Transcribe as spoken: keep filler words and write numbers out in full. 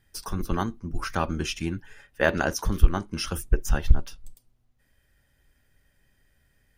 Konsonantenbuchstaben bestehen, werden als Konsonantenschrift bezeichnet.